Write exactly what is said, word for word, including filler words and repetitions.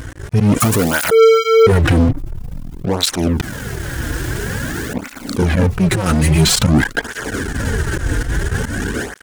Any other weapon rusted that had begun in his stomach.